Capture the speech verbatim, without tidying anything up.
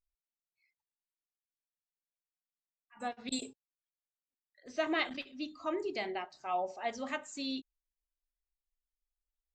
Aber wie, sag mal, wie, wie kommen die denn da drauf? Also hat sie